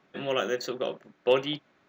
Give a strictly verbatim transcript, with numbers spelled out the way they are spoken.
more like they've sort of got a body